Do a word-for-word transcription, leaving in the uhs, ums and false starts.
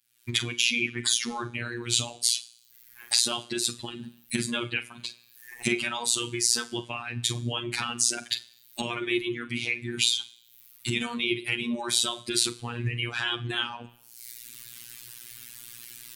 to achieve extraordinary results. Self-discipline is no different. It can also be simplified to one concept: automating your behaviors. You don't need any more self-discipline than you have now.